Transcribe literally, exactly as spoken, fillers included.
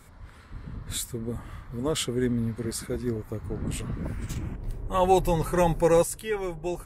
чтобы в наше время не происходило такого же. А вот он, храм Параскевы в Балхашире.